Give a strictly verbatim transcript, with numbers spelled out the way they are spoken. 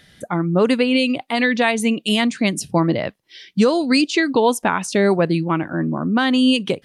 are motivating, energizing, and transformative. You'll reach your goals faster, whether you want to earn more money, get